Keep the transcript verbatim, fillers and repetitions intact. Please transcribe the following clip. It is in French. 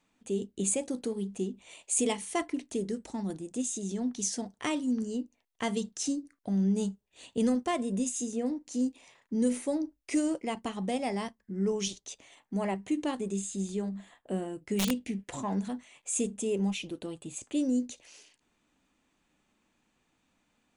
Et cette autorité, c'est la faculté de prendre des décisions qui sont alignées avec qui on est. Et non pas des décisions qui ne font que la part belle à la logique. Moi, la plupart des décisions euh, que j'ai pu prendre, c'était, moi je suis d'autorité splénique,